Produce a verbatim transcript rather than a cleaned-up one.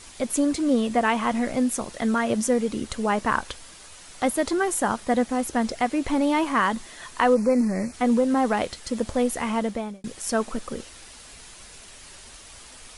It seemed to me that I had her insult and my absurdity to wipe out. I said to myself that if I spent every penny I had, I would win her and win my right to the place I had abandoned so quickly.